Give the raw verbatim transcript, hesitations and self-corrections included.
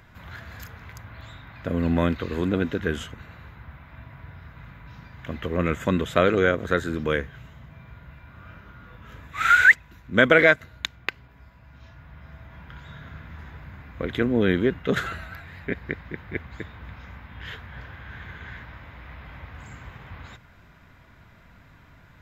Estamos en un momento profundamente tenso. Tanto Ron en el fondo sabe lo que va a pasar si se puede. Ven para acá. Cualquier movimiento.